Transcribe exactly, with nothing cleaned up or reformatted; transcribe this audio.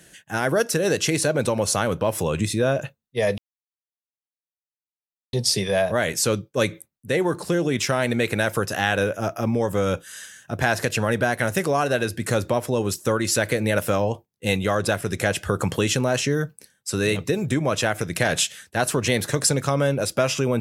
And I read today that Chase Edmonds almost signed with Buffalo. Did you see that? Yeah, I did see that. Right. So like they were clearly trying to make an effort to add a, a, a more of a, a pass catching running back. And I think a lot of that is because Buffalo was thirty-second in the N F L in yards after the catch per completion last year. So they yep. didn't do much after the catch. That's where James Cook's going to come in, especially when